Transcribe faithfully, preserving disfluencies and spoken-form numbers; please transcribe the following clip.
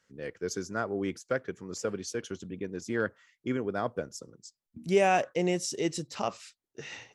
Nick. This is not what we expected from the seventy-sixers to begin this year, even without Ben Simmons. Yeah, and it's it's a tough